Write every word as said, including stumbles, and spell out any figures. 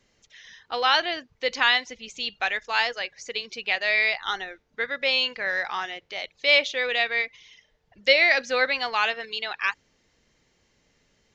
A lot of the times if you see butterflies like sitting together on a riverbank or on a dead fish or whatever, they're absorbing a lot of amino acids